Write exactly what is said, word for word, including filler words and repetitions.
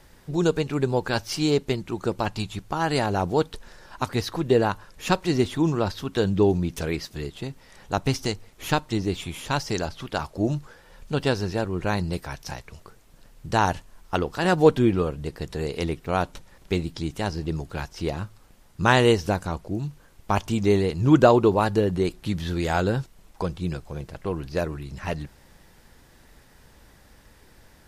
bună pentru democrație, pentru că participarea la vot a crescut de la șaptezeci și unu la sută în două mii treisprezece la peste șaptezeci și șase la sută acum, notează ziarul Rhein-Neckar-Zeitung. Dar alocarea voturilor de către electorat periclitează democrația, mai ales dacă acum partidele nu dau dovadă de chibzuială, continuă comentatorul ziarului din Heidelberg.